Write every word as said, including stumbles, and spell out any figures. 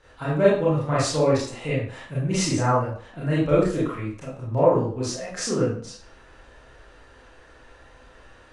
I read one of my stories to him and Missus Allen, and they both agreed that the moral was excellent.